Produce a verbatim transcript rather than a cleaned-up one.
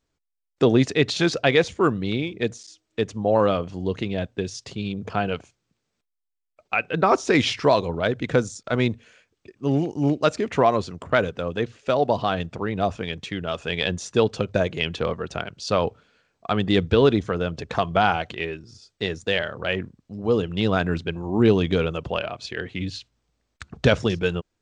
the least. It's just, I guess for me, it's it's more of looking at this team kind of, I, not say struggle, right? Because, I mean, l- let's give Toronto some credit, though. They fell behind three nothing and two nothing and still took that game to overtime. So, I mean, the ability for them to come back is is there, right? William Nylander has been really good in the playoffs here. He's definitely been